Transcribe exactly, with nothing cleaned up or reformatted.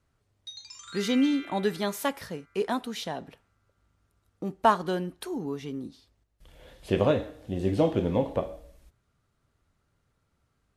Le génie en devient sacré et intouchable. On pardonne tout au génie. C'est vrai, les exemples ne manquent pas.